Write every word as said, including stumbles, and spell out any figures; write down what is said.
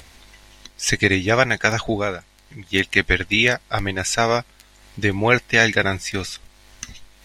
Se querellaban a cada jugada, y el que perdía amenazaba de muerte al ganancioso.